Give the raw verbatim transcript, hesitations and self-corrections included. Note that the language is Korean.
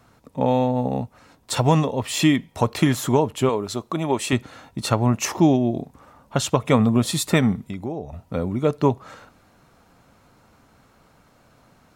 어, 자본 없이 버틸 수가 없죠. 그래서 끊임없이 이 자본을 추구할 수밖에 없는 그런 시스템이고, 네, 우리가 또